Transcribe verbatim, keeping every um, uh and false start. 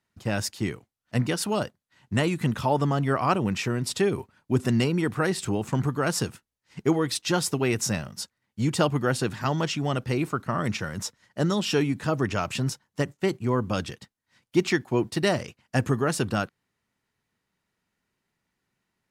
Q. And guess what? Now you can call them on your auto insurance too with the Name Your Price tool from Progressive. It works just the way it sounds. You tell Progressive how much you want to pay for car insurance, and they'll show you coverage options that fit your budget. Get your quote today at progressive dot com.